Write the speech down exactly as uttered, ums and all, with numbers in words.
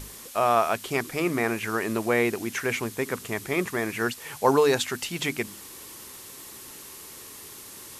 uh, a campaign manager in the way that we traditionally think of campaign managers, or really a strategic